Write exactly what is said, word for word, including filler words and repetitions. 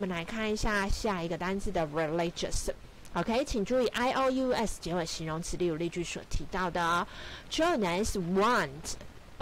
我们来看一下下一个单字的 religious。OK， 请注意 I O U S 结尾形容词，例如例句所提到的 Jonas want